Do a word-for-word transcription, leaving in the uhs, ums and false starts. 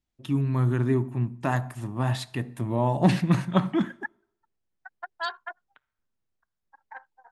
Aqui um magardeu com taco de basquetebol.